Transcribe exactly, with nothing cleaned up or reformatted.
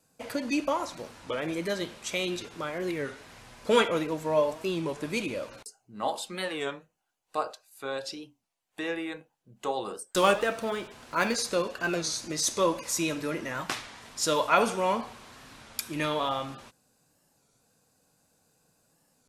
It could be possible, but I mean, it doesn't change my earlier point or the overall theme of the video. Not million, but thirty billion dollars. So at that point, I misspoke. I mis misspoke. See, I'm doing it now. So I was wrong. You know, um...